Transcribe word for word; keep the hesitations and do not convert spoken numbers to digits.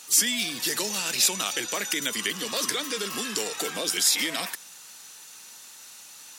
Sí, llegó a Arizona, el parque navideño más grande del mundo, con más de cien actos.